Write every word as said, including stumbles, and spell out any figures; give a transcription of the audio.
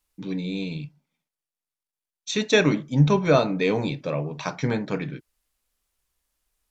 분이 실제로 인터뷰한 내용이 있더라고. 다큐멘터리도.